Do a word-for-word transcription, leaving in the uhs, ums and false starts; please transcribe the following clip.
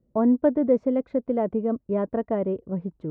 ഒൻപത് ദശലക്ഷത്തിലധികം യാത്രക്കാരെ വഹിച്ചു.